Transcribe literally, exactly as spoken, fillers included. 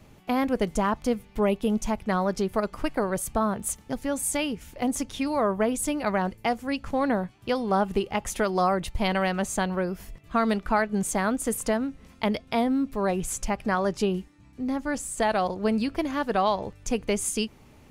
And with adaptive braking technology for a quicker response, you'll feel safe and secure racing around every corner. You'll love the extra-large panorama sunroof, Harman Kardon sound system, and M-Brace technology. Never settle when you can have it all. Take this seat